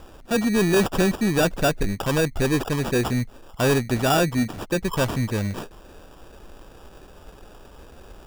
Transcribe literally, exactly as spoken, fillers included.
Had you been less closely wrapped up in Comrade Trevor's conversation, I would have desired you to step across in terms.